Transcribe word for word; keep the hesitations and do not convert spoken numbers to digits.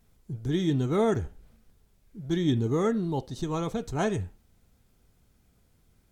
Brynevøl. Brynevølen måtte ikke være for tverr.